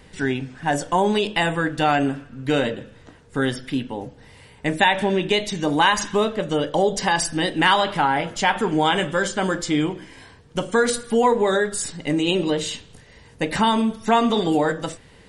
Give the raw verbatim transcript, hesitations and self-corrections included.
history has only ever done good for his people. In fact, when we get to the last book of the Old Testament, Malachi, chapter one and verse number two, the first four words in the English that come from the Lord, the